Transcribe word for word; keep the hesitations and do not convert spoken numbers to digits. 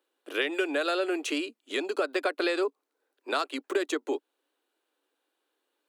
రెండు నెలల నుంచి ఎందుకు అద్దె కట్టలేదు? నాకిప్పుడే చెప్పు.